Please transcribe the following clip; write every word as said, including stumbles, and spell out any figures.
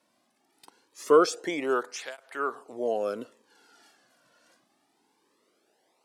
First Peter chapter one.